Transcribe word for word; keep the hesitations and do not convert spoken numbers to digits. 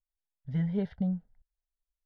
Vedhæftning